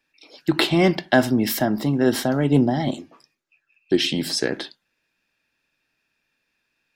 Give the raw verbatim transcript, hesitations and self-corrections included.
"You can't offer me something that is already mine," the chief said.